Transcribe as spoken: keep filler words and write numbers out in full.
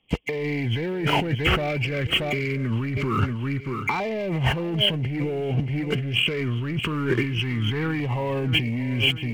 a very quick project from Reaper. Reaper. I have heard from people, people who say Reaper is a very hard to use to